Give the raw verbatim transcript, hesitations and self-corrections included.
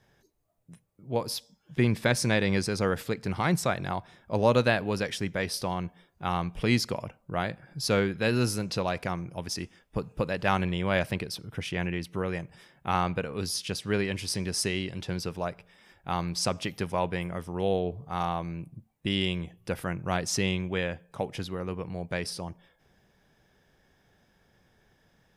what's been fascinating is, as I reflect in hindsight now, a lot of that was actually based on um, please God, right? So that isn't to like um obviously put put that down in any way. I think it's Christianity is brilliant, um, but it was just really interesting to see in terms of like um, subjective well-being overall um, being different, right? Seeing where cultures were a little bit more based on